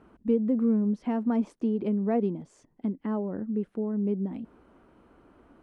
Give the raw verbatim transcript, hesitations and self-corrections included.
Bid the grooms have my steed in readiness an hour before midnight."